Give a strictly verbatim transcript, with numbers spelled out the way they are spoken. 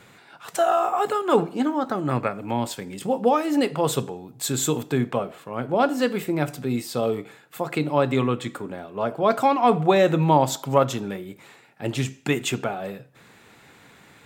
I don't, I don't know. You know what I don't know about the mask thing is, what, why isn't it possible to sort of do both, right? Why does everything have to be so fucking ideological now? Like, why can't I wear the mask grudgingly and just bitch about it?